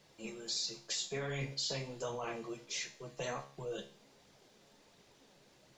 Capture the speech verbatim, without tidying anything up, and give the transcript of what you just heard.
He was experiencing the language without words.